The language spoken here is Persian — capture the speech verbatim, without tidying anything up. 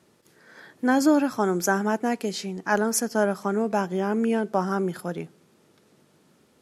نه زهره خانم زحمت نکشین. الان ستاره خانم و بقیه هم میان با هم میخوریم.